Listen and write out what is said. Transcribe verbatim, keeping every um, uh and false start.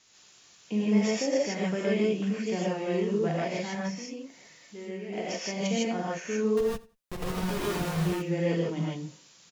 Investors can further increase their value by enhancing the real extension or through redevelopment.